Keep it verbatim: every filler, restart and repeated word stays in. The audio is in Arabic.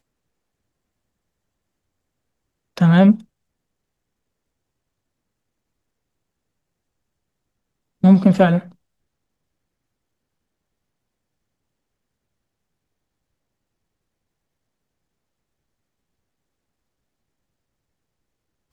تمام. ممكن فعلا.